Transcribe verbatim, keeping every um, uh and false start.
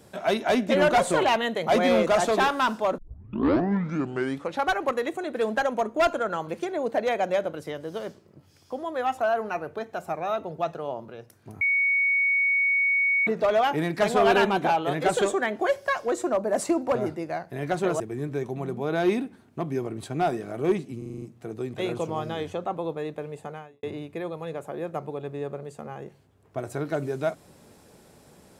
Ahí, ahí tiene Pero un caso. No solamente encuesta, ahí tiene un caso llaman por... Alguien me dijo, llamaron por teléfono y preguntaron por cuatro nombres. ¿Quién le gustaría de candidato a presidente? Entonces, ¿cómo me vas a dar una respuesta cerrada con cuatro hombres? Bueno. En el caso de matarlo. En el caso, ¿Eso es una encuesta o es una operación política? En el caso de la independiente de cómo le podrá ir, no pidió permiso a nadie, agarró y, y trató de integrar. Sí, como no, yo tampoco pedí permiso a nadie. Y creo que Mónica Xavier tampoco le pidió permiso a nadie. Para ser candidata